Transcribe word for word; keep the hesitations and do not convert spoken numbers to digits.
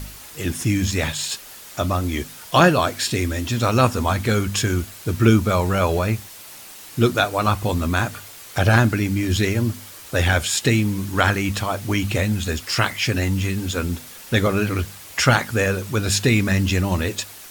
enthusiasts among you. I like steam engines. I love them. I go to the Bluebell Railway. Look that one up on the map. At Amberley Museum, they have steam rally type weekends. There's traction engines, and they've got a little track there with a steam engine on it.